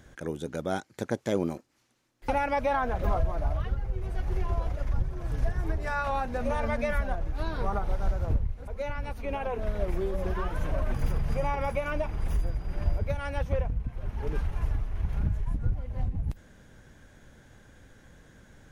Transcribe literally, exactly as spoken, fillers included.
ቀረው ዘገባ ተከታዩ ነው።